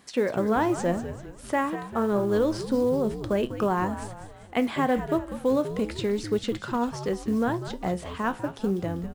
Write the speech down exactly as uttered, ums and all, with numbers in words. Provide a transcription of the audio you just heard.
Sister Eliza sat on a little stool of plate glass and had a book full of pictures which had cost as much as half a kingdom.